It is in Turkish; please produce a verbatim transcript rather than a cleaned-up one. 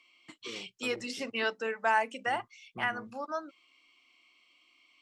diye düşünüyordur belki de. Yani bunun